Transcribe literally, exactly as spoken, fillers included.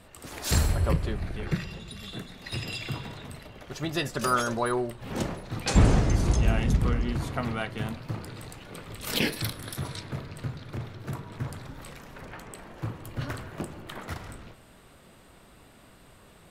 I killed two. Thank you. Which means insta burn, boy. Yeah, he's put, he's coming back in.